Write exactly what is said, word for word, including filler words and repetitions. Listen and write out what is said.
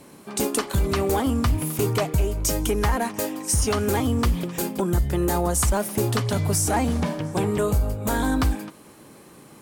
Tito kanye wine, figure eight kinara, sio nine. Unapenda Wasafi tutakusaini, wendo mama.